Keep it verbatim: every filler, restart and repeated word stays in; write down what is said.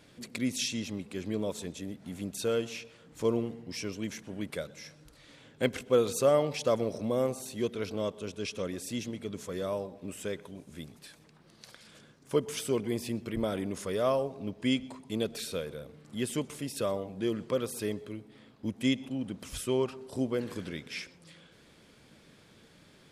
de Crises Sísmicas mil novecentos e vinte e seis foram os seus livros publicados. Em preparação estavam um romance e outras notas da história sísmica do Faial no século vinte. Foi professor do ensino primário no Faial, no Pico e na Terceira, e a sua profissão deu-lhe para sempre o título de professor Rubem Rodrigues.